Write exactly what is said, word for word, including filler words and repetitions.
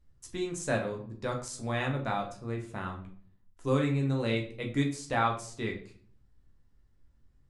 It's being settled, the ducks swam about till they found, floating in the lake, a good stout stick.